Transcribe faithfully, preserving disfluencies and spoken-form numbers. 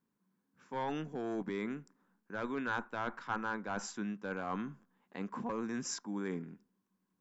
Fong Hoe Beng, Ragunathar Kanagasuntheram, and Colin Schooling